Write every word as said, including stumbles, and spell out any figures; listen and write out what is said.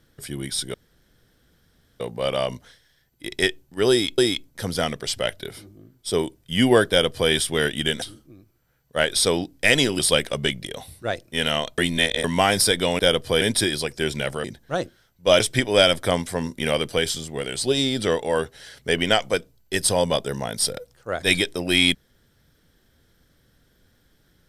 a few weeks ago. But um, it really, really comes down to perspective. Mm-hmm. So you worked at a place where you didn't, mm-hmm. right? So any was like a big deal, right? You know, your mindset going at a place into is like there's never a lead, right? But there's people that have come from you know other places where there's leads or or maybe not, but it's all about their mindset. Correct. They get the lead.